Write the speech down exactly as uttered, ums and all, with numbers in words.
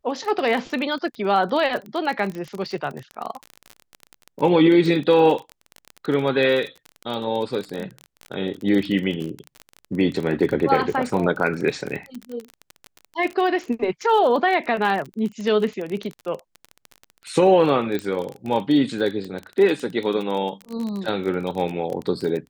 お仕事が休みの時は、どうや、どんな感じで過ごしてたんですか？あもう友人と車で、あの、そうですね、はい夕日見にビーチまで出かけたわあ、りとか、最高。そんな感じでしたね。うんうん。最高ですね。超穏やかな日常ですよね、きっと。そうなんですよ。まあ、ビーチだけじゃなくて、先ほどのジうん。ャングルの方も訪れ